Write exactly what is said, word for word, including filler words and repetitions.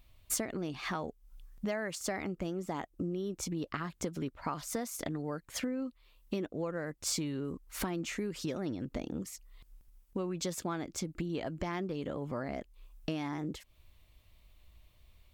certainly help. There are certain things that need to be actively processed and worked through in order to find true healing in things, where we just want it to be a Band-Aid over it and